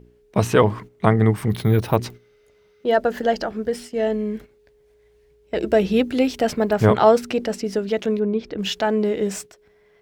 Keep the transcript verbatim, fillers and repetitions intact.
was ja auch lang genug funktioniert hat. Ja, aber vielleicht auch ein bisschen ja, überheblich, dass man davon ja. ausgeht, dass die Sowjetunion nicht imstande ist,